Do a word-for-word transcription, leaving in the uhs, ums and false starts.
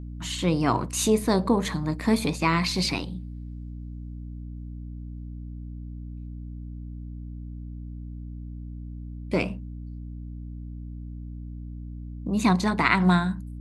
是由七色构成的科学家是谁？对，你想知道答案吗？